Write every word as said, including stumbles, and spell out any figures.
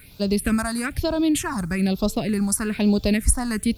الذي استمر لأكثر من شهر بين الفصائل المسلحة المتنافسة التي